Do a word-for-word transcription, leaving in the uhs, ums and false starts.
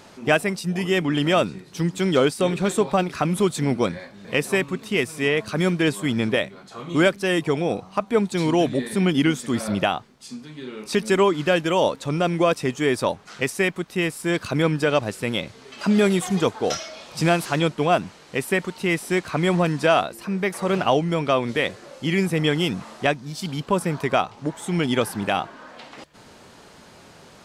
야생 진드기에 물리면 중증 열성 혈소판 감소 증후군 에스에프티에스에 감염될 수 있는데 노약자의 경우 합병증으로 목숨을 잃을 수도 있습니다. 실제로 이달 들어 전남과 제주에서 에스에프티에스 감염자가 발생해 한 명이 숨졌고 지난 사 년 동안 에스에프티에스 감염 환자 삼백삼십구 명 가운데 칠십삼 명인 약 이십이 퍼센트가 목숨을 잃었습니다.